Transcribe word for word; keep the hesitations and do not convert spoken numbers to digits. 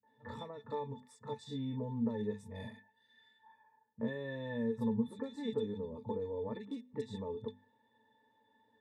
なかなか難しい問題ですね。えー、その難しいというのは、これは割り切ってしまうと